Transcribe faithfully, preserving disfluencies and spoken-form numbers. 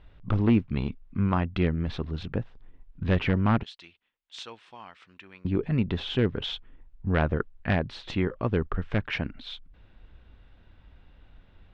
Believe me, my dear Miss Elizabeth, that your modesty, so far from doing you any disservice, rather adds to your other perfections.